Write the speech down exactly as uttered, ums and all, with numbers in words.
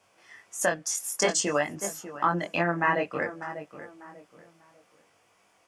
substituents on the aromatic group.